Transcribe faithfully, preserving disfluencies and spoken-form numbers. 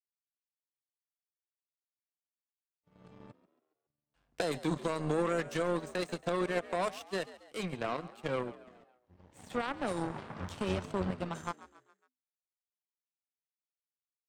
Beidúchan mór a jogs é sa tóir fáiste England Joe. Strano, céfó na gamaha.